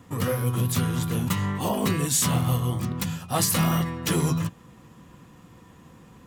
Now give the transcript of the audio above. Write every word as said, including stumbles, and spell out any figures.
Records is the only sound I start to